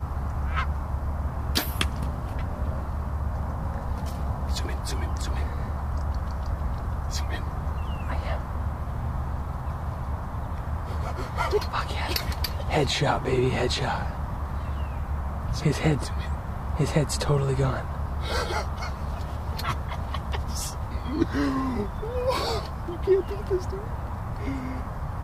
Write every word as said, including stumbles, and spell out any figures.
Zoom in, zoom in, zoom in. Zoom in. I am. Fuck yeah. Headshot, baby, headshot. His head, his head's totally gone. You can't beat this dude.